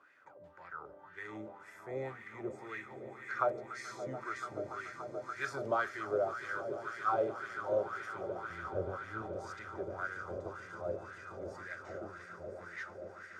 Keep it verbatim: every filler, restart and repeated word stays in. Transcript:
butter. They fan beautifully, cut super smoothly. This is my favorite out there. I love this one because it's really distinctive.